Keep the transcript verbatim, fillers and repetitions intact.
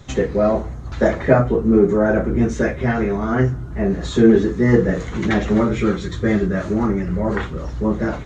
Well, that couplet moved right up against that county line, and as soon as it did, that National Weather Service expanded that warning into Bartlesville. Well, that